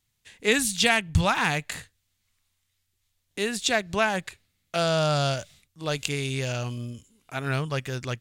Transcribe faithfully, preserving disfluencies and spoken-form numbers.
Is Jack Black is Jack Black uh like a um I don't know, like a like